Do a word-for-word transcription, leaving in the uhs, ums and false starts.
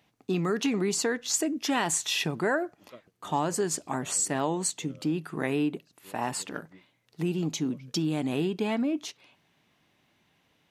Emerging research suggests sugar causes our cells to degrade faster, leading to D N A damage